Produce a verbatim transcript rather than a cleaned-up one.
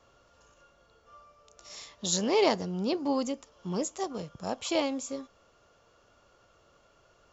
жены рядом не будет мы с тобой пообщаемся